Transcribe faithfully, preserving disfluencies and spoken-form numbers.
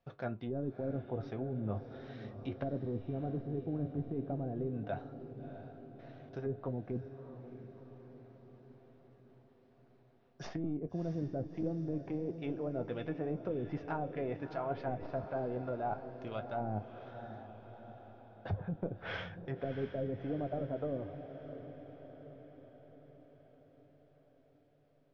cantidad de cuadros por segundo y está reproducida mal, entonces es como una especie de cámara lenta. Entonces como que sí, es como una sensación de que, él, bueno, te metes en esto y decís, ah, ok, este chabón ya, ya está viéndola, tipo, está, está, está- decidió matarlos a todos.